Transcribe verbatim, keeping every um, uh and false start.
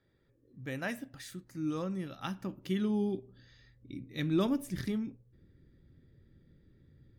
בעיניי זה פשוט לא נראה טוב, כאילו הם לא מצליחים